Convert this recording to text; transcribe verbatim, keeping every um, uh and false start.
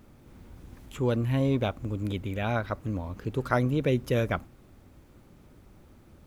ชวนให้แบบหงุดหงิดอีกแล้วครับคุณหมอคือทุกครั้งที่ไปเจอกับ